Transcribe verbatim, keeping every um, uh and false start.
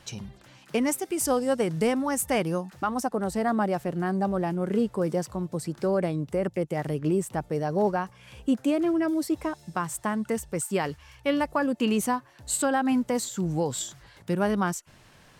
Coaching. En este episodio de Demo Estéreo vamos a conocer a María Fernanda Molano Rico. Ella es compositora, intérprete, arreglista, pedagoga y tiene una música bastante especial en la cual utiliza solamente su voz, pero además